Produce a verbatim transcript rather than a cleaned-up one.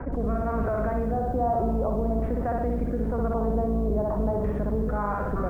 Uważam, że organizacja i ogólnie wszyscy artyści, którzy są zapowiadani, jak najwyższa półka, super.